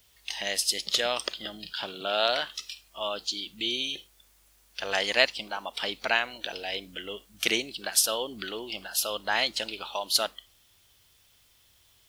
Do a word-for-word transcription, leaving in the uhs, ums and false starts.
test chế cho nhóm color R G B cái này red chúng ta mà pay pram cái này blue green chúng ta số blue chúng ta số đáy trong cái home shot